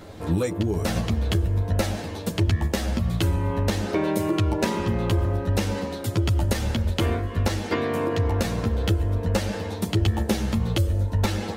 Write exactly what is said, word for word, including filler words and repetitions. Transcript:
Lakewood.